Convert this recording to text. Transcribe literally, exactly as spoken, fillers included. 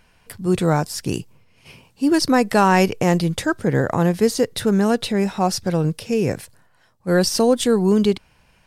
Budoratsky. He was my guide and interpreter on a visit to a military hospital in Kiev, where a soldier wounded